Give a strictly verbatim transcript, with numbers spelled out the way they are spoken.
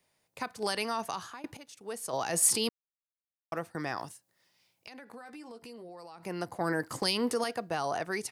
kept letting off a high-pitched whistle as steam out of her mouth. And a grubby-looking warlock in the corner clinged like a bell every time